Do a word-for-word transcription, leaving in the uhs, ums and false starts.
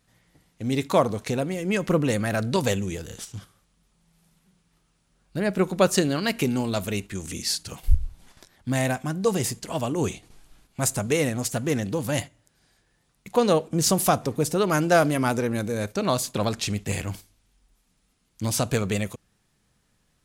E mi ricordo che la mia, il mio problema era: dov'è lui adesso? La mia preoccupazione non è che non l'avrei più visto, ma era: ma dove si trova lui? Ma sta bene, non sta bene, dov'è? E quando mi sono fatto questa domanda, mia madre mi ha detto: no, si trova al cimitero. Non sapeva bene cosa.